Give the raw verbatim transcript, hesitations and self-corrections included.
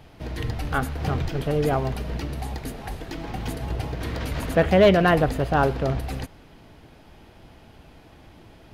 Ah, no, non ci arriviamo. Perché lei non ha il doppio salto.